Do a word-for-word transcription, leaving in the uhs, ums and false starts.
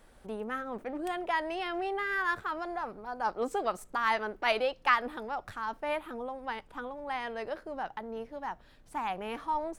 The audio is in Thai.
ดีมากเป็นเพื่อนกันนี่ไม่น่าแล้วค่ะมันแบบแบบรู้สึกแบบสไตล์มันไปได้กันทั้งแบบคาเฟ่ทั้งโรงแรมทั้งโรงแรมเลยก็คือแบบอันนี้คือแบบแสงในห้อง